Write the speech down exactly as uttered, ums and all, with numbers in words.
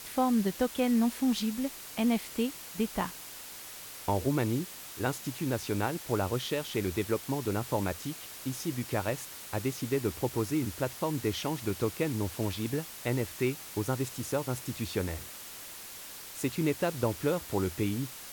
Forme de token non fongible, N F T, d'État. En Roumanie, l'Institut national pour la recherche et le développement de l'informatique, ici Bucarest, a décidé de proposer une plateforme d'échange de tokens non fongibles, N F T, aux investisseurs institutionnels. C'est une étape d'ampleur pour le pays,